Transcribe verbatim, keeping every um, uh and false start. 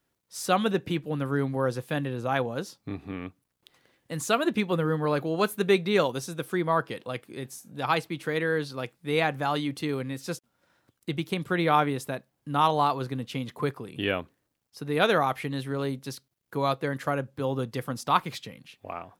some of the people in the room were as offended as I was. Mm-hmm. And some of the people in the room were like, well, what's the big deal? This is the free market. Like, it's the high-speed traders, like, they add value too. And it's just, it became pretty obvious that not a lot was going to change quickly. Yeah. So the other option is really just go out there and try to build a different stock exchange. Wow.